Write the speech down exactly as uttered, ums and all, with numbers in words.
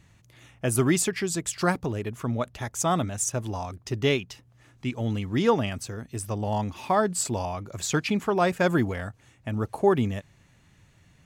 as the researchers extrapolated from what taxonomists have logged to date. The only real answer is the long, hard slog of searching for life everywhere and recording it